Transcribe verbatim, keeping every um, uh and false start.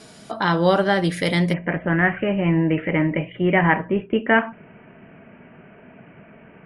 aborda diferentes personajes en diferentes giras artísticas.